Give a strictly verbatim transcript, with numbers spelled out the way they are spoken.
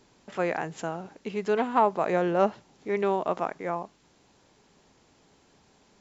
for your answer if you don't know how about your love you know about your